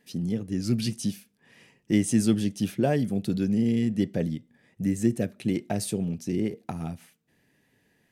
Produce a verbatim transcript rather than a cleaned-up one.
finir des objectifs. Et ces objectifs-là, ils vont te donner des paliers, des étapes clés à surmonter, à